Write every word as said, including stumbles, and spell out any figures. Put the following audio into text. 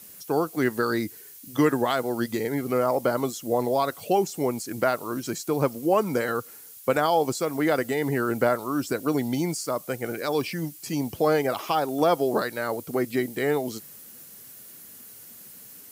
historically a very good rivalry game, even though Alabama's won a lot of close ones in Baton Rouge. They still have won there. But now all of a sudden we got a game here in Baton Rouge that really means something, and an L S U team playing at a high level right now with the way Jayden Daniels is